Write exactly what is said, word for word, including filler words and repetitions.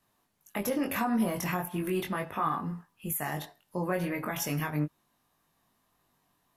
"I didn't come here to have you read my palm," he said, already regretting having